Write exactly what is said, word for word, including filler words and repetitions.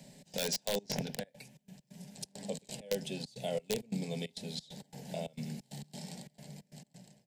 those holes in the back of the carriages are eleven millimetres um,